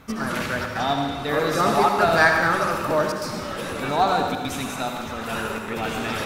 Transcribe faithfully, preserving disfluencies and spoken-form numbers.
Um, there is a lot of the background, of course. There's a lot of decent stuff until I started realizing it.